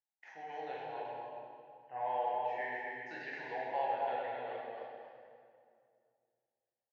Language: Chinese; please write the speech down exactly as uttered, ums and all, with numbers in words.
初中的时候，然后去自己主动报了个那个